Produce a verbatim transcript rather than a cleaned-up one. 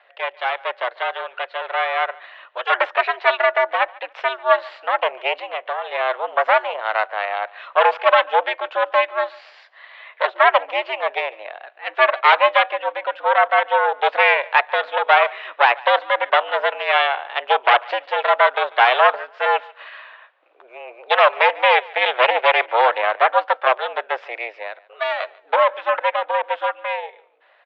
के चाय पे चर्चा जो उनका चल रहा है यार, वो जो डिस्कशन चल रहा था that itself was not engaging at all यार, वो मजा नहीं आ रहा था यार। और उसके बाद जो भी कुछ होता है it was it was not engaging again यार। एंड फिर आगे जाके जो भी कुछ हो रहा था, जो दूसरे एक्टर्स लोग आए, वो एक्टर्स में भी दम नजर नहीं आया। एंड जो बातचीत चल रहा था, those dialogues itself you know made me feel very very bored यार। That was the problem with the series यार। मैं दो एपिसोड देखा, दो एपिसोड में